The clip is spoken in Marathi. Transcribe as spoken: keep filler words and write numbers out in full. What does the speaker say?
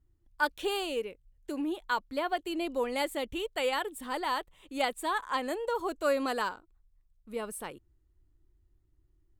अखेर, तुम्ही आपल्या वतीने बोलण्यासाठी तयार झालात याचा आनंद होतोय मला. व्यावसायिक